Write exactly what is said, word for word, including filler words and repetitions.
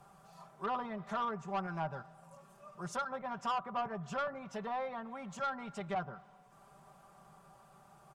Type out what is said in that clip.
really encourage one another. We're certainly going to talk about a journey today, and we journey together.